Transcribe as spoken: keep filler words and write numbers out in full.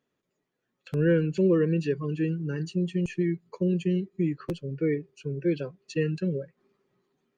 曾任中国人民解放军南京军区空军预科总队总队长兼政委。